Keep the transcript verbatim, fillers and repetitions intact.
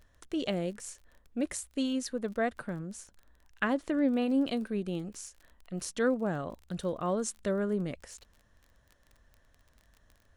the eggs, mix these with the breadcrumbs, add the remaining ingredients, and stir well until all is thoroughly mixed.